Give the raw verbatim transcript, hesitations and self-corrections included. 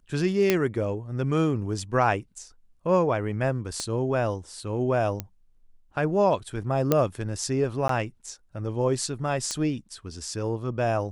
'Twas a year ago, and the moon was bright. Oh, I remember so well, so well. I walked with my love in a sea of light, and the voice of my sweet was a silver bell.